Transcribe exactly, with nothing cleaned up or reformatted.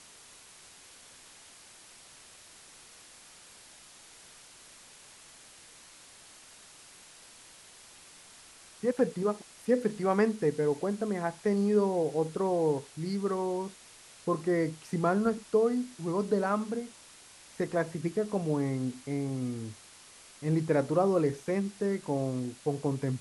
Sí, efectiva, sí, efectivamente, pero cuéntame, ¿has tenido otros libros? Porque si mal no estoy, Juegos del Hambre se clasifica como en, en, en literatura adolescente con, con